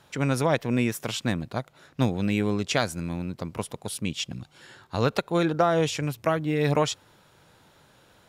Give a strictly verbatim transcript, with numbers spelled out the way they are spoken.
Чи ви називаєте, вони є страшними, так? Ну, вони є величезними, вони там просто космічними. Але так виглядає, що насправді гроші